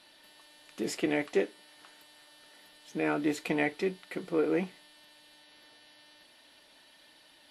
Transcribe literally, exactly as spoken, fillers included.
disconnect it. It's now disconnected completely.